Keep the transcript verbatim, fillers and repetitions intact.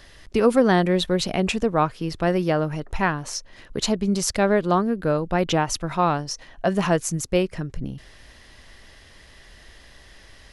The overlanders were to enter the Rockies by the Yellowhead Pass, which had been discovered long ago by Jasper Hawes of the Hudson's Bay Company.